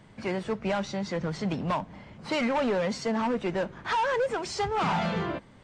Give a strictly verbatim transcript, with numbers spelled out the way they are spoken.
觉得说不要伸舌头是礼貌，所以如果有人伸，他会觉得啊你怎么伸了？